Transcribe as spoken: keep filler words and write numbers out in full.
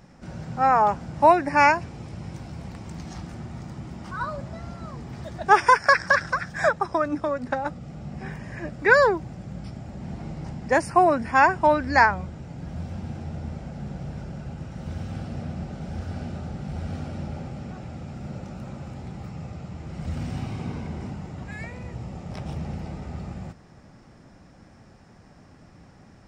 Oh, hold her. Oh no! Oh no daw. Go! Just hold ha? Hold lang.